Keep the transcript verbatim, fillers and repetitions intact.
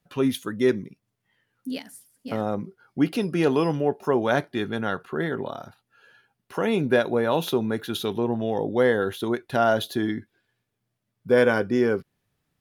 please forgive me. Yes. Yeah. Um, we can be a little more proactive in our prayer life. Praying that way also makes us a little more aware. So it ties to that idea of